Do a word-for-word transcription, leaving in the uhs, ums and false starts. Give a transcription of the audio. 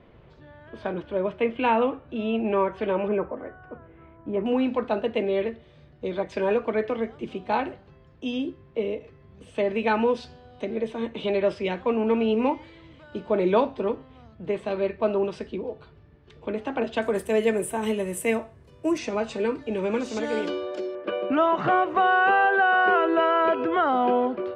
O sea, nuestro ego está inflado y no accionamos en lo correcto. Y es muy importante tener, eh, reaccionar en lo correcto, rectificar y eh, ser, digamos, tener esa generosidad con uno mismo y con el otro, de saber cuando uno se equivoca. Con esta paracha, con este bello mensaje, les deseo un Shabbat Shalom y nos vemos la semana que viene.